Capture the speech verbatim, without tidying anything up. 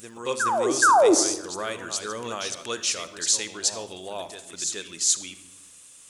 Above them rose the faces of the riders, their own eyes bloodshot, their sabers held aloft for the deadly sweep.